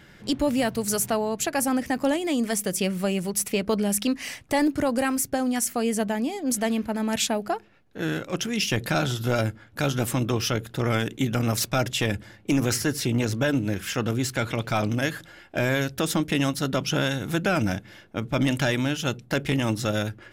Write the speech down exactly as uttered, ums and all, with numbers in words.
i powiatów zostało przekazanych na kolejne inwestycje w województwie podlaskim. Ten program spełnia swoje zadanie, zdaniem pana marszałka? Y, oczywiście każde, każde fundusze, które idą na wsparcie inwestycji niezbędnych w środowiskach lokalnych, y, to są pieniądze dobrze wydane. Pamiętajmy, że te pieniądze